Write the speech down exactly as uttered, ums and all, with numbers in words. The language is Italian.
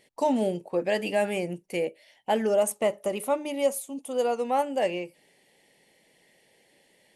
Comunque, praticamente, allora aspetta, rifammi il riassunto della domanda che